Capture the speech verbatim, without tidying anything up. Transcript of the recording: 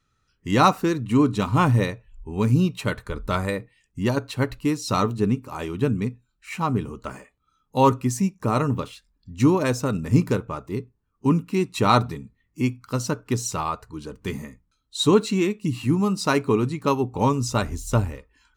या फिर जो जहां है वहीं छठ करता है या छठ के सार्वजनिक आयोजन में शामिल होता है, और किसी कारणवश जो ऐसा नहीं कर पाते उनके चार दिन एक कसक के साथ गुजरते हैं। सोचिए कि ह्यूमन साइकोलॉजी का वो कौन सा हिस्सा है